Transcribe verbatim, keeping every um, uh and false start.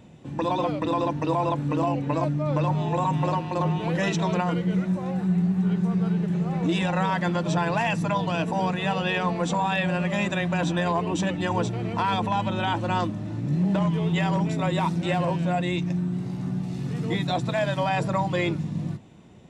Kees komt eraan. Hier raken we zijn laatste ronde voor Jelle de Jong. We zwaaien even naar de cateringpersoneel. Gaan we zitten jongens. Aangeflapperd erachteraan. Dan Jelle Hoekstra. Ja, Jelle Hoekstra die gaat als trainer de laatste ronde in.